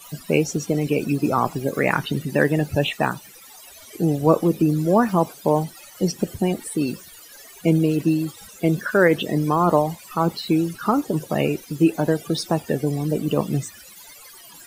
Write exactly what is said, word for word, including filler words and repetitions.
The face is going to get you the opposite reaction because they're going to push back. What would be more helpful is to plant seeds and maybe encourage and model how to contemplate the other perspective, the one that you don't miss